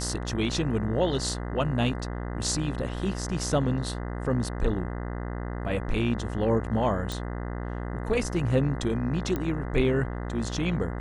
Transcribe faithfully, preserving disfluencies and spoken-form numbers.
situation when Wallace, one night, received a hasty summons from his pillow by a page of Lord Mar's, requesting him to immediately repair to his chamber